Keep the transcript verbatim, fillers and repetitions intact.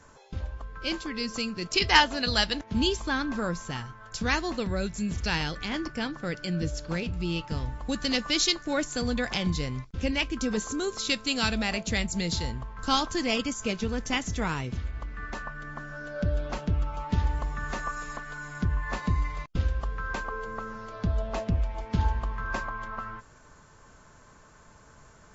Introducing the two thousand eleven Nissan Versa. Travel the roads in style and comfort in this great vehicle. With an efficient four-cylinder engine connected to a smooth shifting automatic transmission. Call today to schedule a test drive.